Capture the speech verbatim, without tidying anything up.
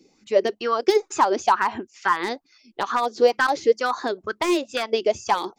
觉得比我更小的小孩很烦，然后所以当时就很不待见那个小